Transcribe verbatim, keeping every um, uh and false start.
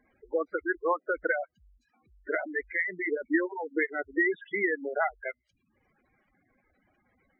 Contra, contra tra, tra McKenzie, Rabiot, Bernardeschi e Morata.